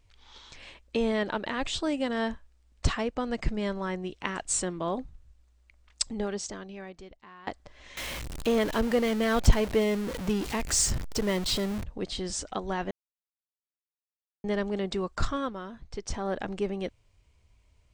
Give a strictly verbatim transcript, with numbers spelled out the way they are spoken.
And I'm actually going to type on the command line the at symbol. Notice down here I did at. And I'm going to now type in the x dimension, which is eleven. And then I'm going to do a comma to tell it I'm giving it